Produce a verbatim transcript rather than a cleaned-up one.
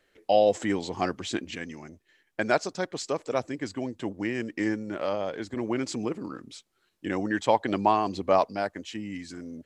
all feels one hundred percent genuine. And that's the type of stuff that I think is going to win in uh, is going to win in some living rooms. You know, when you're talking to moms about mac and cheese and